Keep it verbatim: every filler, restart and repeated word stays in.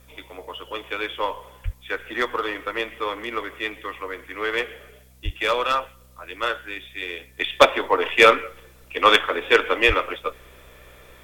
y como consecuencia de eso se adquirió por el Ayuntamiento en mil novecientos noventa y nueve y que ahora, además de ese espacio colegial, que no deja de ser también la prestación